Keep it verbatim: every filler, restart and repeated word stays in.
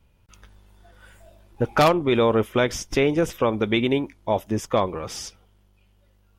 The count below reflects changes from the beginning of this Congress.